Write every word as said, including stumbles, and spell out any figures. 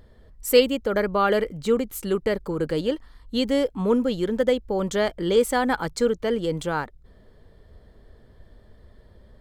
செய்தித் தொடர்பாளர் ஜூடித் ஸ்லூட்டர் கூறுகையில், "இது முன்பு இருந்ததைப் போன்ற லேசான அச்சுறுத்தல்" என்றார்.